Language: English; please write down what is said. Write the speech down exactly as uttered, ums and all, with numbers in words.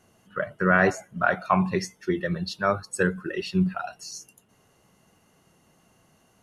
characterized by complex three-dimensional circulation paths.